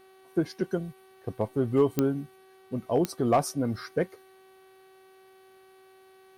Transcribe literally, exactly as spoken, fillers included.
Apfelstücken, Kartoffelwürfeln und ausgelassenem Speck?